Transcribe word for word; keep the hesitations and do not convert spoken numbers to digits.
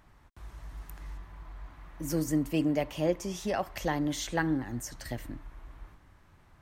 So sind wegen der Kälte hier auch kleine Schlangen anzutreffen.